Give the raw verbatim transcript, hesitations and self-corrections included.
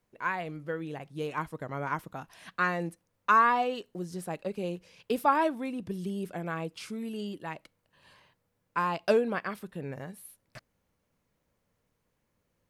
I am very like, yay, Africa, Mama Africa. And I was just like, okay, if I really believe and I truly like, I own my Africanness,